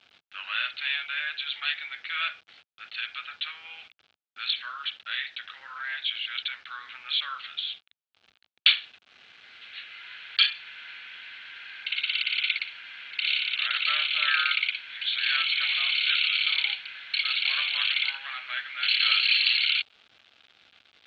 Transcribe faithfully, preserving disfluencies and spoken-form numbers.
The left-hand edge is making the cut. The tip of the tool, this first eighth to quarter inch is just improving the surface. Right about there, you see how it's coming off the tip of the tool? That's what I'm looking for when I'm making that cut.